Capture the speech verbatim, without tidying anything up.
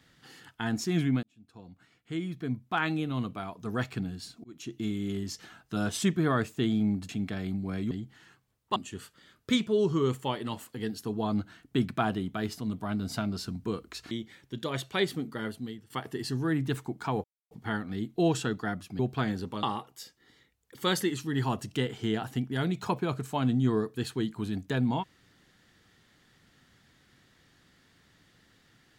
And seeing as we mentioned Tom, he's been banging on about The Reckoners, which is the superhero-themed game where you're a bunch of people who are fighting off against the one big baddie based on the Brandon Sanderson books. The, the dice placement grabs me. The fact that it's a really difficult co-op, apparently, also grabs me. You're playing as a bunch. But firstly, it's really hard to get here. I think the only copy I could find in Europe this week was in Denmark.